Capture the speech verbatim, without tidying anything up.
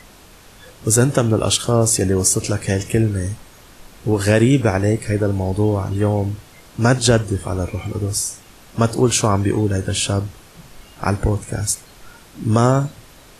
وإذا أنت من الأشخاص يلي وصلت لك هاي الكلمة وغريب عليك هيدا الموضوع اليوم، ما تجدف على الروح القدس، ما تقول شو عم بيقول هيدا الشاب على البودكاست، ما